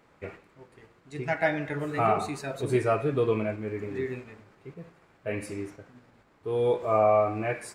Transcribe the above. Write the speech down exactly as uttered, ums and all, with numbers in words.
Okay, जितना time interval देंगे उसी हिसाब से उसी हिसाब से दो दो मिनट में रीडिंग रीडिंग देंगे। ठीक है, टाइम सीरीज़ का। तो नेक्स्ट